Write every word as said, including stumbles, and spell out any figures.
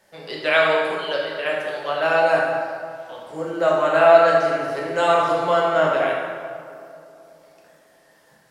بدعة وكل بدعة ضلالة وكل ضلالة في النار. ثم أما بعد،